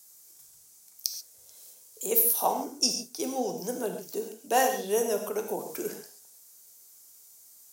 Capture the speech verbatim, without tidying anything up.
Jeg fant ikke modne mølter, bare nøkkelkortet.